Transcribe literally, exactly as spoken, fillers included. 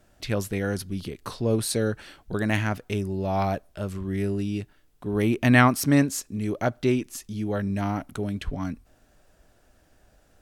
details there as we get closer. We're going to have a lot of really great announcements, new updates. You are not going to want